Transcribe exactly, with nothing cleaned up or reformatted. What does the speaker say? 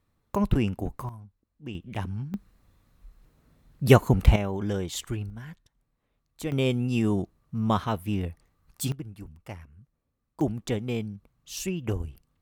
con thuyền của con bị đắm. Do không theo lời Srimad, cho nên nhiều Mahavir, chiến binh dũng cảm, cũng trở nên suy đồi